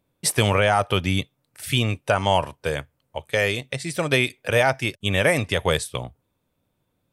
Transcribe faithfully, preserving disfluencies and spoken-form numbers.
esiste un reato di finta morte, ok? Esistono dei reati inerenti a questo.